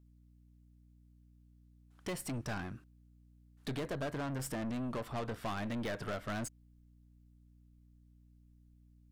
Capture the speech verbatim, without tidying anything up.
Testing time. To get a better understanding of how to find and get reference